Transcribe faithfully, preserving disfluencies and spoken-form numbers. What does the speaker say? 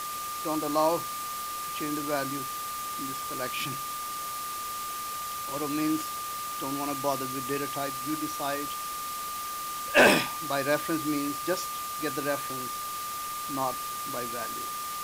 don't allow to change the value in this collection. Auto means don't want to bother with data type, you decide. By reference means just get the reference, not by value.